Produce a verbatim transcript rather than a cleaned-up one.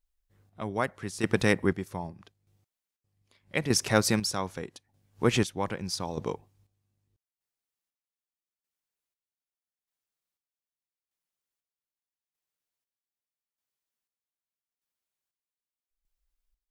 A white precipitate will be formed. It is calcium sulfate, which is water insoluble.